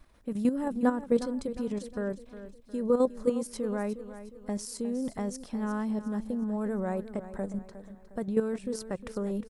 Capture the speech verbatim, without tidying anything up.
If you have not written to Petersburg, you will please to write as soon as can. I have nothing more to write at present, but yours respectfully,